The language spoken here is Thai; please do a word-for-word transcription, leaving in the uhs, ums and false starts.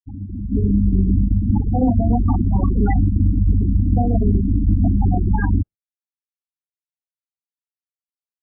ก็เลยไม่ได้ขอโทษด้วยก็เลยเป็นอะไรบ้าง